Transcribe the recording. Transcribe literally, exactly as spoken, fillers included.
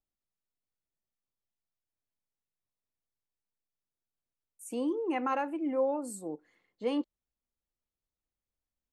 Sim, é maravilhoso. Gente,